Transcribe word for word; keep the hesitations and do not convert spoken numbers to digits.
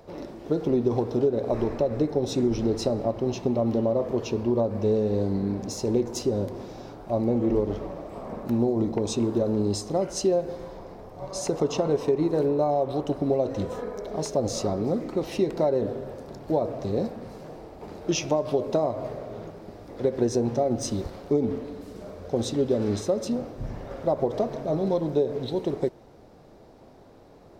Proiectului de hotărâre adoptat de Consiliul Județean atunci când am demarat procedura de selecție a membrilor noului Consiliu de Administrație, se făcea referire la votul cumulativ. Asta înseamnă că fiecare O A T își va vota reprezentanții în Consiliul de Administrație raportat la numărul de voturi pe